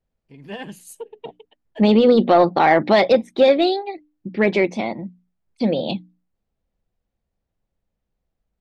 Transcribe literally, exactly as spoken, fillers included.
This. Maybe we both are, but it's giving Bridgerton to me.